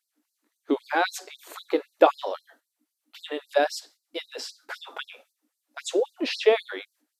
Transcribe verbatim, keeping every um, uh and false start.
who has a freaking dollar can invest in this company. That's one share.